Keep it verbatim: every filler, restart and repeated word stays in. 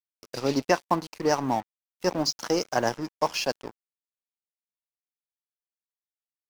relie perpendiculairement Féronstrée à la rue Hors-Château.